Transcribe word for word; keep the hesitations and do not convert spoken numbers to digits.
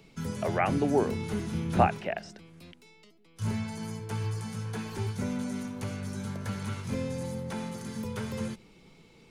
Around the World podcast.